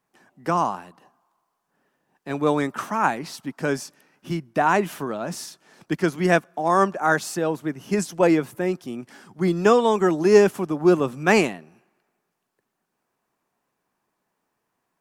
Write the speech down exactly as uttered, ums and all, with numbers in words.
God. And well, in Christ, because He died for us, because we have armed ourselves with His way of thinking, we no longer live for the will of man.